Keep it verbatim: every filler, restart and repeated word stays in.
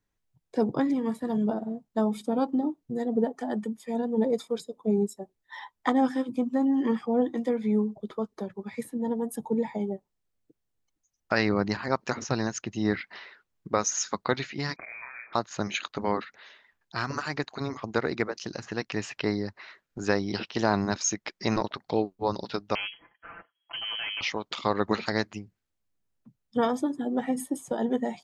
طب قولي مثلا بقى، لو افترضنا ان انا بدأت اقدم فعلا ولقيت فرصة كويسة، انا بخاف جدا من حوار الانترفيو، بتوتر وبحس ان انا بنسى كل حاجة. أيوة، دي حاجة بتحصل لناس كتير، بس فكري فيها حادثة مش اختبار. أهم حاجة تكوني محضرة إجابات للأسئلة الكلاسيكية، زي احكيلي عن نفسك، ايه نقط القوة، نقط الضعف، مشروع التخرج والحاجات دي. انا اصلا ساعات بحس السؤال بتاع